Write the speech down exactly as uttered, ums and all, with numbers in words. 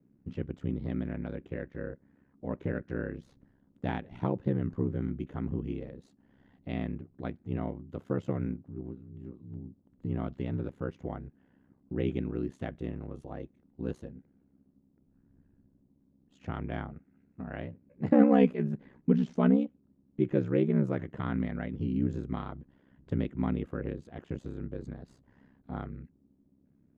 between him and another character or characters that help him improve him and become who he is. And, like, you know, the first one, you know, at the end of the first one, Reagan really stepped in and was like, listen, just calm down, all right? And, like, it's, which is funny because Reagan is like a con man, right? And he uses mob to make money for his exorcism business. Um,